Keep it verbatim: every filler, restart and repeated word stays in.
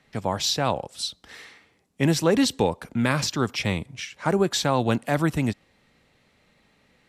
of ourselves. In his latest book, Master of Change, How to Excel When Everything is